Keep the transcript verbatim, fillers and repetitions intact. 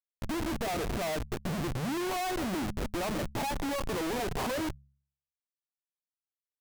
This is how it starts. If you lie to me, I'm going to pack you up in a little crate